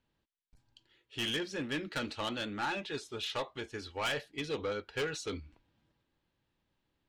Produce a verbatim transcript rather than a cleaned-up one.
He lives in Wincanton and manages the shop with his wife Isobel Pearson.